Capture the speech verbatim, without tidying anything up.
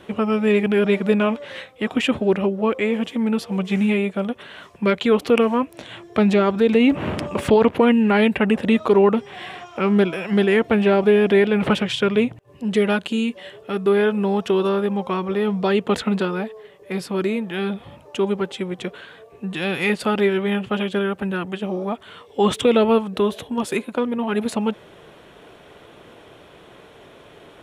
ਪਤਾ ਦੇਖ ਰੇਕ ਦੇ ਨਾਲ ਇਹ ਕੁਛ ਹੋਰ ਹੋਊਗਾ, ਇਹ ਹਜੇ ਮੈਨੂੰ ਸਮਝ ਨਹੀਂ ਆਈ ਇਹ ਗੱਲ। ਬਾਕੀ ਉਸ ਤੋਂ ਇਲਾਵਾ ਪੰਜਾਬ ਦੇ ਲਈ four point nine thirty three crore ਮਿਲ ਮਿਲੇ ਪੰਜਾਬ ਦੇ ਰੇਲ ਇਨਫਰਾਸਟਰਕਚਰ ਲਈ, ਜਿਹੜਾ ਕਿ ਦੋ ਹਜ਼ਾਰ ਨੌ ਚੌਦ੍ਹਾਂ ਦੇ ਮੁਕਾਬਲੇ ਬਾਈ ਪਰਸੈਂਟ ਜ਼ਿਆਦਾ ਹੈ ਇਸ ਵਾਰੀ ਚੌਵੀ ਪੱਚੀ ਵਿੱਚ। ਇਹ ਸਾਰਾ ਰੇਲਵੇ ਇਨਫਰਾਸਟਰਕਚਰ ਜਿਹੜਾ ਪੰਜਾਬ ਵਿੱਚ ਹੋਊਗਾ। ਉਸ ਤੋਂ ਇਲਾਵਾ ਦੋਸਤੋ ਬਸ ਇੱਕ ਗੱਲ ਮੈਨੂੰ ਹਾਲੇ ਵੀ ਸਮਝ